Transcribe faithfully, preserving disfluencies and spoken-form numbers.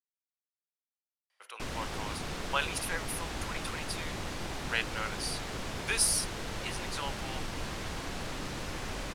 On the podcast, my least favorite film of twenty twenty-two, Red Notice. This is an example